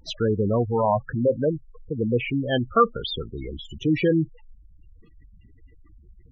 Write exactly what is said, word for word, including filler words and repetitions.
demonstrate an overall commitment to the mission and purpose of the institution,